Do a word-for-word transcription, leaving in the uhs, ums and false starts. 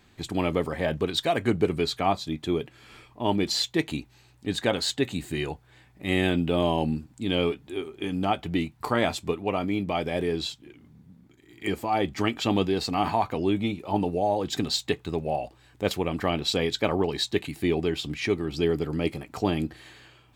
one I've ever had, but it's got a good bit of viscosity to it. Um, it's sticky. It's got a sticky feel. And, um, you know, and not to be crass, but what I mean by that is if I drink some of this and I hawk a loogie on the wall, it's going to stick to the wall. That's what I'm trying to say. It's got a really sticky feel. There's some sugars there that are making it cling.